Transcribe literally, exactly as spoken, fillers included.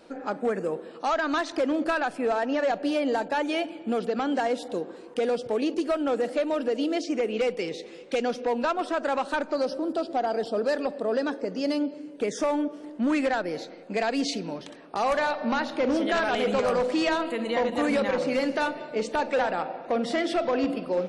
Acuerdo. Ahora más que nunca la ciudadanía de a pie en la calle nos demanda esto, que los políticos nos dejemos de dimes y de diretes, que nos pongamos a trabajar todos juntos para resolver los problemas que tienen, que son muy graves, gravísimos. Ahora más que nunca la metodología, concluyo, presidenta, está clara. Consenso político.